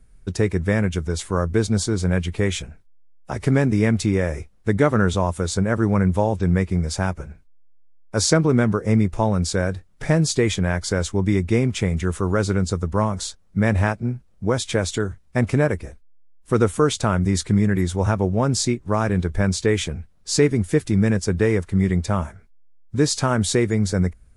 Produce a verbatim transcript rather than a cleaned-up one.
to take advantage of this for our businesses and education. I commend the M T A, the Governor's Office and everyone involved in making this happen. Assemblymember Amy Pollin said, Penn Station access will be a game changer for residents of the Bronx, Manhattan, Westchester, and Connecticut. For the first time these communities will have a one-seat ride into Penn Station, saving fifty minutes a day of commuting time. This time savings and the